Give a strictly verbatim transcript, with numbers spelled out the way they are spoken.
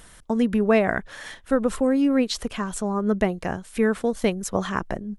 Only beware, for before you reach the castle on the Banka, fearful things will happen.